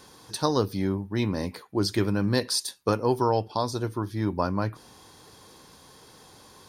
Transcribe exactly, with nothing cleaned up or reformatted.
The Teleview remake was given a mixed but overall positive review by Microsoft.